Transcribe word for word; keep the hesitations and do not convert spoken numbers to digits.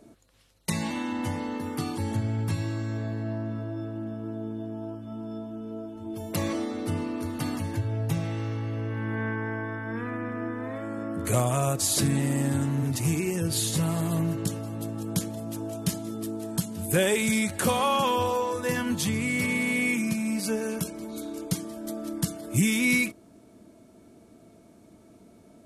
God sent his son. They called him Jesus. He